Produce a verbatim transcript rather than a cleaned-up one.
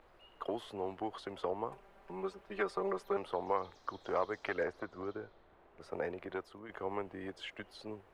großen Umbruchs im Sommer. Man muss natürlich auch sagen, dass da im Sommer gute Arbeit geleistet wurde. Da sind einige dazugekommen, die jetzt stützen,